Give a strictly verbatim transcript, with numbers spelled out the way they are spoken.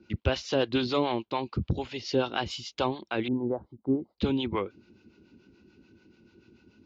Il passa deux ans en tant que professeur assistant à l'université Stony Brook.